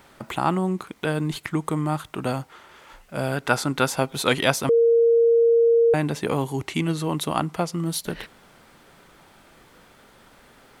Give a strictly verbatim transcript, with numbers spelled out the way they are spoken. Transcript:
Planung äh, nicht klug gemacht oder äh, das und das ist euch erst am dass ihr eure Routine so und so anpassen müsstet?